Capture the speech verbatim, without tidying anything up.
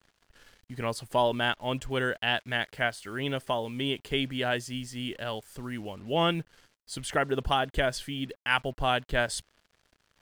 You can also follow Matt on Twitter at Matt Castorina. Follow me at K B I Z Z L three one one. Subscribe to the podcast feed, Apple Podcasts,